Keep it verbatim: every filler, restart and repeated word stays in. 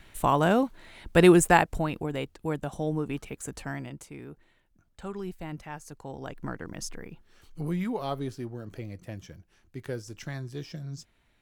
follow. But it was that point where they where the whole movie takes a turn into totally fantastical, like, murder mystery. Well, you obviously weren't paying attention because the transitions